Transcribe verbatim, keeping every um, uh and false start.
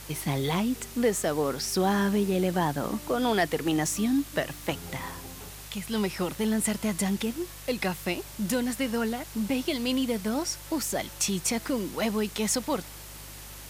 Esa light de sabor suave y elevado, con una terminación perfecta. ¿Qué es lo mejor de lanzarte a Dunkin'? ¿El café? ¿Donas de dólar? ¿Bagel mini de dos? ¿O salchicha con huevo y queso por